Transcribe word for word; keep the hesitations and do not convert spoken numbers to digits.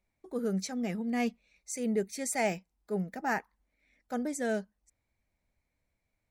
của Hường trong ngày hôm nay xin được chia sẻ cùng các bạn. Còn bây giờ,